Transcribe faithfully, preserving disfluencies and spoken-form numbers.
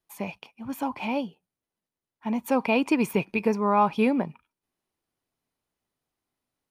sick. It was okay. And it's okay to be sick because we're all human.